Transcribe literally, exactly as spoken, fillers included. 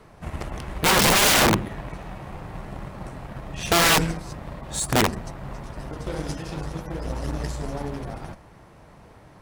shear strength.